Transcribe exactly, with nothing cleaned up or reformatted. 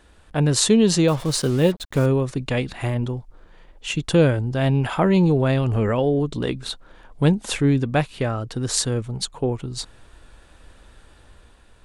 and as soon as the officer let go of the gate handle, she turned and, hurrying away on her old legs, went through the backyard to the servants' quarters.